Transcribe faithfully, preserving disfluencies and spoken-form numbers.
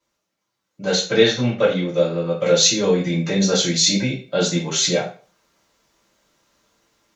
Després d'un període de depressió i d'intents de suïcidi, es divorcià.